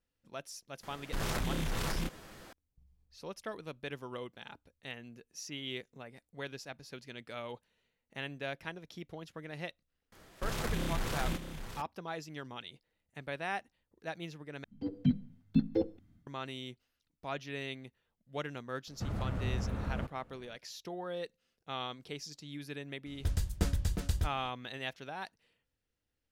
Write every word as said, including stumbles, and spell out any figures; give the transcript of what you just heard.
let's let's finally get into the money things. So let's start with a bit of a roadmap and see like where this episode's going to go and uh, kind of the key points we're going to hit. First, we're going to talk about optimizing your money. And by that, that means we're going to make money, budgeting, what an emergency fund is and how to properly like store it, um, cases to use it in maybe. Um, and after that,